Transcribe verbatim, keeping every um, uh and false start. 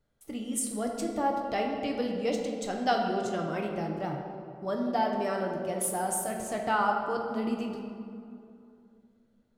ಸ್ತ್ರೀ ಸ್ವಚ್ಛತಾದ್ time table ಎಷ್ಟ್ ಛಂದಾಗ್ ಯೋಜ್ನ ಮಾಡಿದ್ದ ಅಂದ್ರ ಒಂದಾದ್ ಮ್ಯಾಲೊಂದ್ ಕೆಲ್ಸ ಸಟಾಸಟಾ ಆಕ್ಕೋತ್ ನಡೀತಿದ್ವು.